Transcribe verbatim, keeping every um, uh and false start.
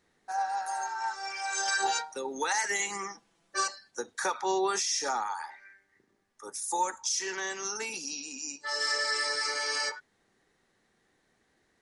The wedding, the couple was shy, but fortunately